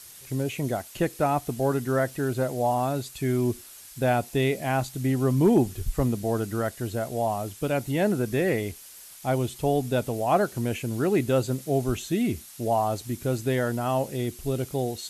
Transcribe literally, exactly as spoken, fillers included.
Commission got kicked off the board of directors at W A S to that they asked to be removed from the board of directors at W A S. But at the end of the day, I was told that the Water Commission really doesn't oversee W A S because they are now a political